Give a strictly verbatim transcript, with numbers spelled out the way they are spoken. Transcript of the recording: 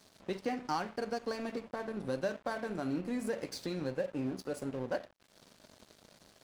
which can alter the climatic patterns, weather patterns, and increase the extreme weather events present over that